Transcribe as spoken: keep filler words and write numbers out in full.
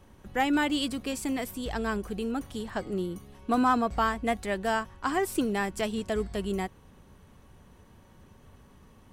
Primary education asi angang khudingmakki hakni. Mama mapa natraga ahalsingna chahi taruk tagina